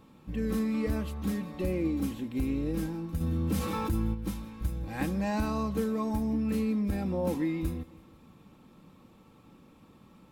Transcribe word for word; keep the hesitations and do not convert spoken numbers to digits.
Do yesterdays again, and now they're only memories.